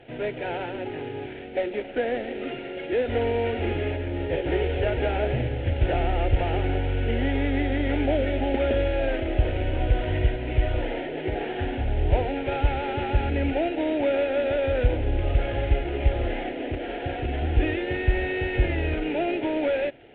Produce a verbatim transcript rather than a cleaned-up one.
Pegana, Elife, Eloi, Elishadai, Shama, Mungu we. Omba ni Mungu we.